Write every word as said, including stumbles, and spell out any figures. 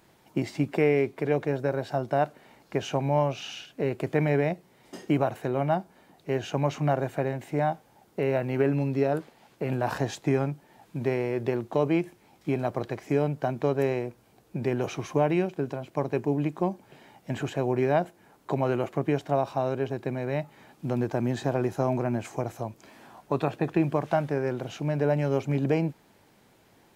Y sí que creo que es de resaltar que somos, eh, que T M B y Barcelona eh, somos una referencia eh, a nivel mundial en la gestión de, del COVID y en la protección tanto de, de los usuarios del transporte público en su seguridad como de los propios trabajadores de T M B, donde también se ha realizado un gran esfuerzo. Otro aspecto importante del resumen del año dos mil veinte